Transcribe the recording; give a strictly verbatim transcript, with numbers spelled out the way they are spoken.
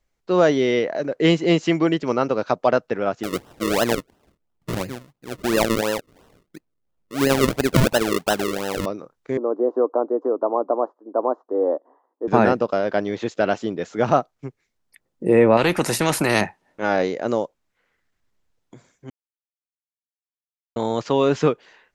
とはいえ、あの遠遠心分離値もなんとかかっぱらってるらしいです。あの、はい、よくあの、南に振り込めたり入れたりの、あの、空の原子力鑑定値をだま、だまし、だまして、えっと、はい、なんとかが入手したらしいんですが。えー、悪いことしてますね。はい、あの、のそうそう、